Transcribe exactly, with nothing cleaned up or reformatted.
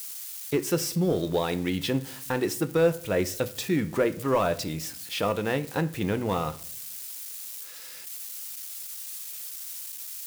It's a small wine region and it's the birthplace of two great varieties, Chardonnay and Pinot Noir.